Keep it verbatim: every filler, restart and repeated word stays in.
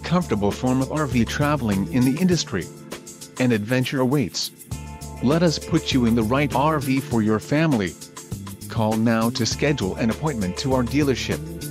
comfortable form of R V traveling in the industry. An adventure awaits. Let us put you in the right R V for your family. Call now to schedule an appointment to our dealership.